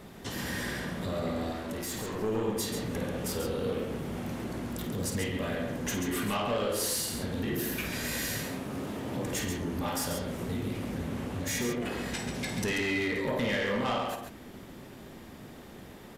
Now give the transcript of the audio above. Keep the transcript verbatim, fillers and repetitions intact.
Uh, this wrote that uh, was made by Julius Mappers, I believe, or Julius Maxa, maybe, I'm not sure. The OpenAI map